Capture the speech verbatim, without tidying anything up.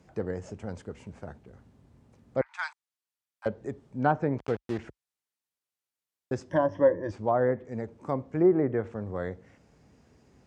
activates the transcription factor. But it turns out that it, nothing could be. This pathway is wired in a completely different way.